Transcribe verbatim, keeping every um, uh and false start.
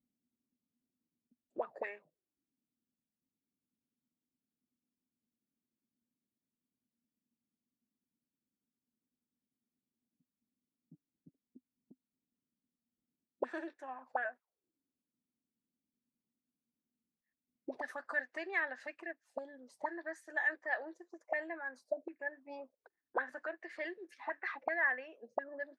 Okay. تحفة. أنت فكّرتني على فكرة بفيلم، استنى بس لأ أنت وأنت بتتكلم عن صوت قلبي، أنا افتكرت فيلم في حد حكى لي عليه، الفيلم ده من